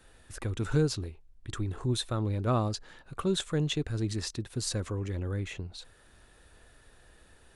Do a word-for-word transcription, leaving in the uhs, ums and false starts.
South of Hursley, between whose family and ours a close friendship has existed for several generations.